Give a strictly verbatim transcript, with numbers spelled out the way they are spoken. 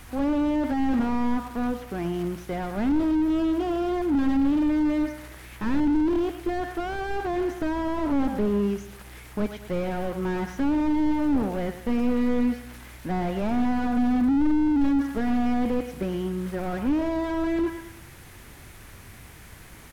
with an awful scream still ringing in my ears. I leaped a foot and saw a beast which filled my soul with fears. The yellow moon spread its beams o'er hill